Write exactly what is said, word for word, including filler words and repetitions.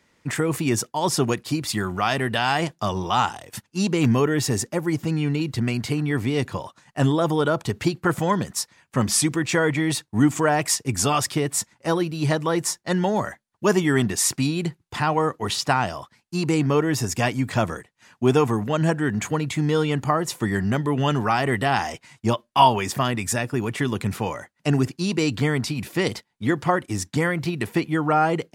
Trophy is also what keeps your ride or die alive. eBay Motors has everything you need to maintain your vehicle and level it up to peak performance, from superchargers, roof racks, exhaust kits, L E D headlights, and more. Whether you're into speed, power, or style, eBay Motors has got you covered. With over one hundred twenty-two million parts for your number one ride or die, you'll always find exactly what you're looking for. And with eBay Guaranteed Fit, your part is guaranteed to fit your ride